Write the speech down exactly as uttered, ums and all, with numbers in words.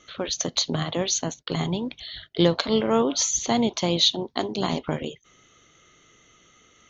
for such matters as planning, local roads, sanitation, and libraries.